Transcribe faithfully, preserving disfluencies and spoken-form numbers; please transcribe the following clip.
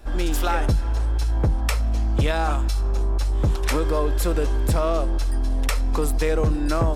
Me fly. Yeah, we'll go to the top, cause they don't know.